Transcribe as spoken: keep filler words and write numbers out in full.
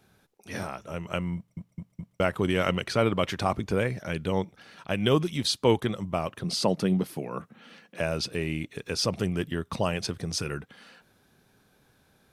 Yeah, I'm I'm back with you. I'm excited about your topic today. I don't I know that you've spoken about consulting before as a as something that your clients have considered.